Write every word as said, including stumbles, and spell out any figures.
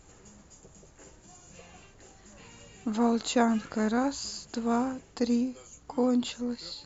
волчанка раз два три кончилась